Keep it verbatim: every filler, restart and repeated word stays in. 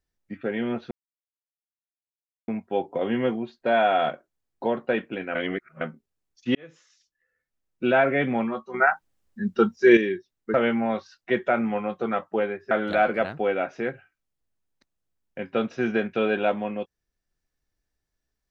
diferimos un poco. A mí me gusta corta y plena. A mí me- Si es larga y monótona, entonces pues, sabemos qué tan monótona puede ser, tan Claro, larga claro. pueda ser. Entonces, dentro de la monotonía